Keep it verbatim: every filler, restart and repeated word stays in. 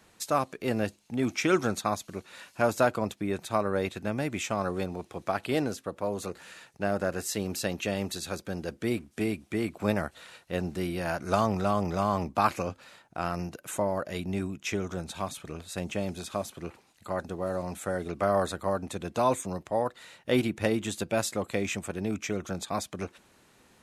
stop in a new children's hospital. How's that going to be tolerated? Now, maybe Sean Arrin will put back in his proposal now that it seems St James's has been the big, big, big winner in the uh, long, long, long battle and for a new children's hospital. St James's Hospital, according to our own Fergal Bowers, according to the Dolphin report, eighty pages, the best location for the new children's hospital.